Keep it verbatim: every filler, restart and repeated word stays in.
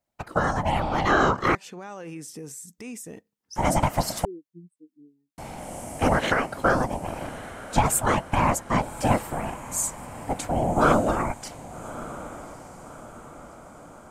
Well, in actuality, he's just decent. So there's a difference between a decent man and a high quality man. Just like there's a difference between Walmart